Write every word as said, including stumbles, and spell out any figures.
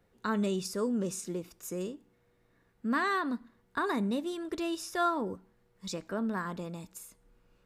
A nejsou myslivci? Mám, ale nevím, kde jsou, řekl mládenec.